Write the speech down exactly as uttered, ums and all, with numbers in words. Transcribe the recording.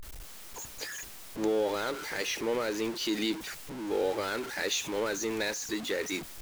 واقعا پشمام از این کلیپ، واقعا پشمام از این نسل جدید.